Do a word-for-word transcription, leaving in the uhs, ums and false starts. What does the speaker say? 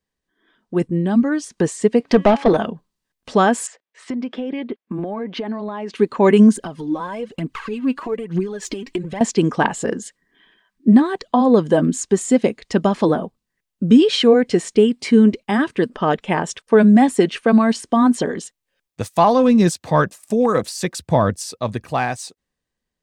with numbers specific to Buffalo, plus syndicated, more generalized recordings of live and pre-recorded real estate investing classes, not all of them specific to Buffalo. Be sure to stay tuned after the podcast for a message from our sponsors. The following is part four of six parts of the class